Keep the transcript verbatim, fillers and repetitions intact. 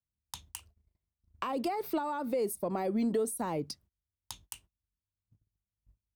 I get flower vase for my window side.